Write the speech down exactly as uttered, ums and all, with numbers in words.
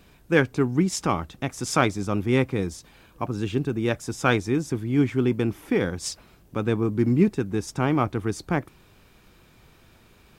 They're to restart exercises on Vieques. Opposition to the exercises have usually been fierce, but they will be muted this time out of respect